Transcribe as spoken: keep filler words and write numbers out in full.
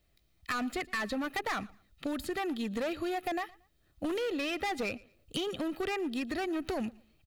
ᱟᱢ ᱪᱮᱫ ᱟᱸᱡᱚᱢ ᱟᱠᱟᱫᱟᱢ ᱯᱩᱲᱥᱤ ᱨᱮᱱ ᱜᱤᱫᱽᱨᱟᱹᱭ ᱦᱩᱭ ᱟᱠᱟᱱᱟ? ᱩᱱᱤᱭ ᱞᱟᱹᱭ ᱮᱫᱟ ᱡᱮ ᱤᱧ ᱩᱱᱠᱩ ᱨᱮᱱ ᱜᱤᱫᱽᱨᱟᱹ ᱧᱩᱛᱩᱢ